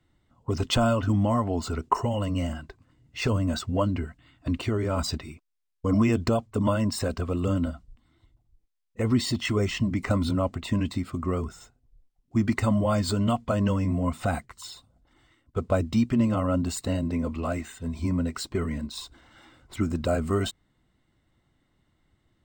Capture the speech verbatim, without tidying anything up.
or the child who marvels at a crawling ant, showing us wonder and curiosity when we adopt the mindset of a learner. Every situation becomes an opportunity for growth. We become wiser not by knowing more facts, but by deepening our understanding of life and human experience through the diverse